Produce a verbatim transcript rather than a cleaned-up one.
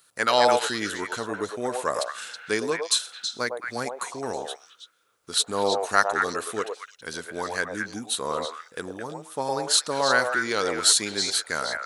and all the trees were covered with hoarfrost. They looked like white corals. The snow crackled underfoot as if one had new boots on, and one falling star after the other was seen in the sky.